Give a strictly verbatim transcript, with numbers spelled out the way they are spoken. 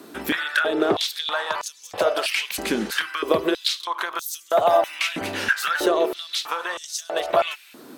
Wie deine ausgeleierte Mutter, du Schmutzkind. Du bewaffnet Drucke bis zu der armen Mike. Solche Aufnahmen würde ich ja nicht mal